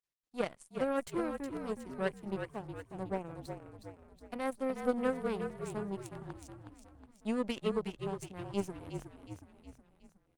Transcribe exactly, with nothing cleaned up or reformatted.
Yes, there are two or three places where it can be caught on the radars, and as there has been no rain for some weeks past, you will be able to cross now easily.